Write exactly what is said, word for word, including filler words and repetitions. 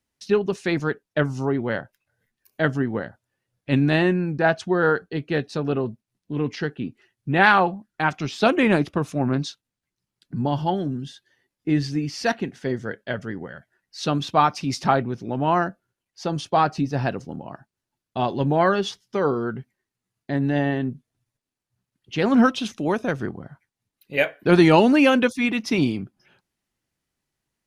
still the favorite everywhere, everywhere. And then that's where it gets a little, little tricky. Now, after Sunday night's performance, Mahomes is the second favorite everywhere. Some spots he's tied with Lamar. Some spots he's ahead of Lamar. Uh, Lamar is third. And then Jalen Hurts is fourth everywhere. Yep. They're the only undefeated team.